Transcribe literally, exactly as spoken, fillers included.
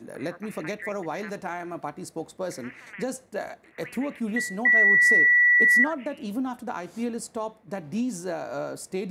let me forget for a while that I am a party spokesperson. Just uh, through a curious note, I would say, it's not that even after the I P L is stopped, that these uh, uh, stadiums